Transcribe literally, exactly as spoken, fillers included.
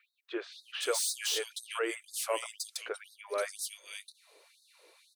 just show and rage on because you feel like